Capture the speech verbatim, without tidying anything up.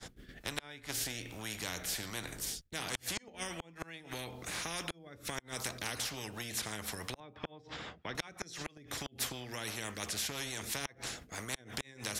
And now you can see we got two minutes. Now, if you are wondering, well, how do I find out the actual read time for a blog post? Well, I got this really cool tool right here I'm about to show you. In fact, my man Ben, that's